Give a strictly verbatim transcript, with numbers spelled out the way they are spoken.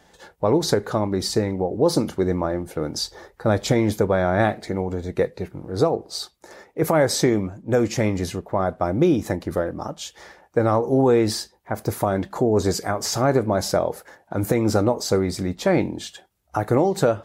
while also calmly seeing what wasn't within my influence? Can I change the way I act in order to get different results? If I assume no change is required by me, thank you very much, then I'll always have to find causes outside of myself, and things are not so easily changed. I can alter